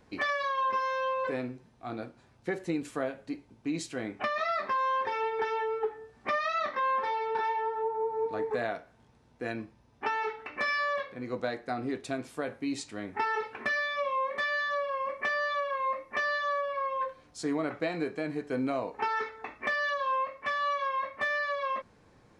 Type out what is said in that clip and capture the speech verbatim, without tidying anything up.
E. Then on the fifteenth fret, D, B string, like that. Then, then you go back down here, tenth fret, B string. So you want to bend it, then hit the note.